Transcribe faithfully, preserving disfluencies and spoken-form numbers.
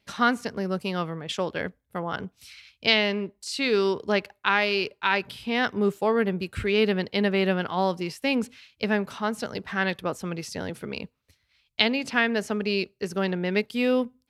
constantly looking over my shoulder, for one. And two, like I, I can't move forward and be creative and innovative and all of these things if I'm constantly panicked about somebody stealing from me. Anytime that somebody is going to mimic you,